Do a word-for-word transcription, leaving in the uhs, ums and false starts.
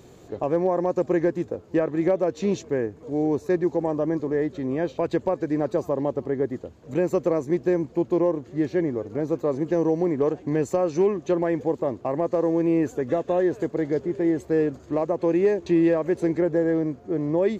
Avem o armată pregătită, iar Brigada cincisprezece, cu sediul comandamentului aici în Iași, face parte din această armată pregătită. Vrem să transmitem tuturor ieșenilor, vrem să transmitem românilor mesajul cel mai important. Armata României este gata, este pregătită, este la datorie și aveți încredere în, în noi.